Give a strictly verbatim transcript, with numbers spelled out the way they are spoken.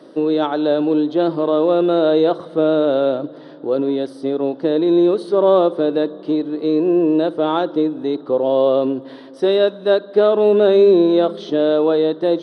يعلم الجهر وما يخفى ونيسرك لليسرى فذكر إن نفعت الذكرى سيذكر من يخشى ويتجنبها